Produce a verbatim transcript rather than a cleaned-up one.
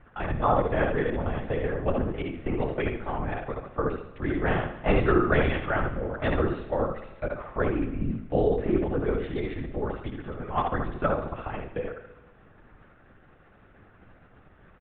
I am not exaggerating when I say there wasn't a single space combat for the first three rounds. Enter Radiant round four. Ember sparks a crazy full table negotiation for speed for them, offering themselves the highest bidder.